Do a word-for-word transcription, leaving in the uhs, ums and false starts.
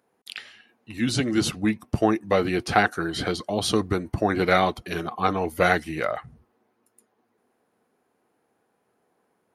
Using this weak point by the attackers has also been pointed out in Anovaggia.